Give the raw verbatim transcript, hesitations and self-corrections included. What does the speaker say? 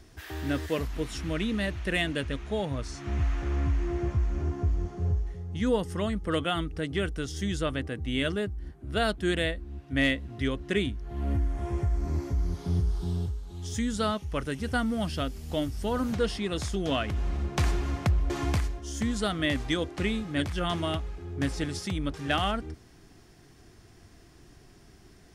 në përputhshmëri me trendet e kohës. Ju ofrojnë program të gjerë të syzave të diellit dhe atyre me dioptri. Syza për të gjitha moshat konform dëshirës suaj. Syza me dioptri me xhama me cilësi më të lartë